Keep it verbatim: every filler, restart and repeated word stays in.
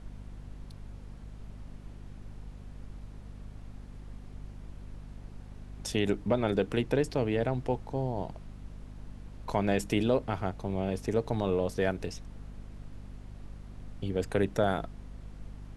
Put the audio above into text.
Sí, el- bueno, el de Play tres todavía era un poco con estilo, ajá, como estilo como los de antes. Y ves que ahorita